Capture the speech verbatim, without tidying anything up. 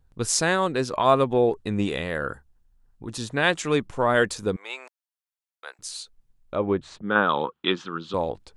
The sound is audible in the air, which is naturally prior to the mingling, of which smell is the result.